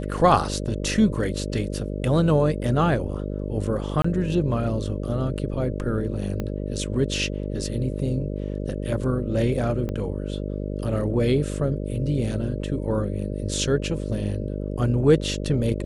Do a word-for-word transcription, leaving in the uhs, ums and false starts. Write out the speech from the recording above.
crossed the two great states of Illinois and Iowa over hundreds of miles of unoccupied prairie land as rich as anything that ever lay out of doors, on our way from Indiana to Oregon in search of land on which to make